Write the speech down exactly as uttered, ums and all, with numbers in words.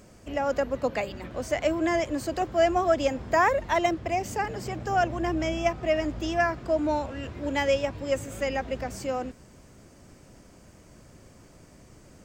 Y la otra por cocaína. O sea, es una de, nosotros podemos orientar a la empresa, ¿no es cierto?, algunas medidas preventivas, como una de ellas pudiese ser la aplicación